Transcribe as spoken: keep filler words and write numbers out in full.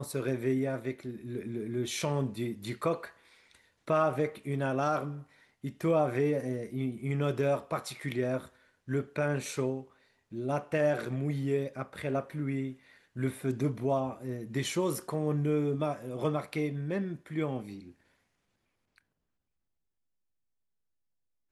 se réveiller avec le, le- le chant du, du coq, pas avec une alarme. Et tout avait euh, une, une odeur particulière, le pain chaud, la terre mouillée après la pluie, le feu de bois, euh, des choses qu'on ne ma- remarquait même plus en ville.